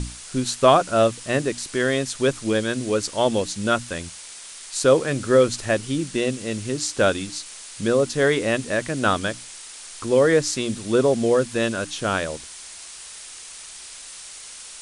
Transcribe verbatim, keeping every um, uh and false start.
whose thought of and experience with women was almost nothing. So engrossed had he been in his studies, military and economic, Gloria seemed little more than a child.